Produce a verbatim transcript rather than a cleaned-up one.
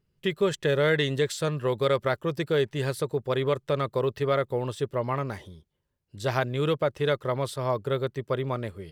Corticosteroid injection ରୋଗର ପ୍ରାକୃତିକ ଇତିହାସକୁ ପରିବର୍ତ୍ତନ କରୁଥିବାର କୌଣସି ପ୍ରମାଣ ନାହିଁ, ଯାହା ନ୍ୟୁରୋପାଥିର କ୍ରମଶଃ ଅଗ୍ରଗତି ପରି ମନେହୁଏ ।